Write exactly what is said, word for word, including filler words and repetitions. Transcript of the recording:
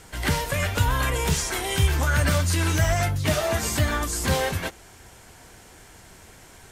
Everybody sing, why don't you let yourself slip?